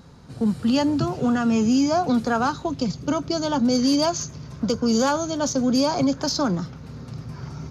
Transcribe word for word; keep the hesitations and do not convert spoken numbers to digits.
cumpliendo una medida, un trabajo que es propio de las medidas de cuidado de la seguridad en esta zona.